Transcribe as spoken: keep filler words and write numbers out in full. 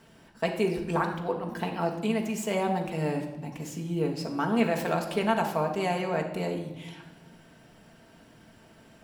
rigtig langt rundt omkring. Og en af de sager, man kan, man kan sige, som mange i hvert fald også kender dig for, det er jo, at der i